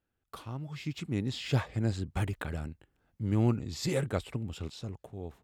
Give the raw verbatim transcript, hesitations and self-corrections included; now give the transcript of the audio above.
خاموشی چھ میٲنس شاہ ہینس بٕڈِ کڑان ، میون زیر گژھنُك مسلسل خوف ۔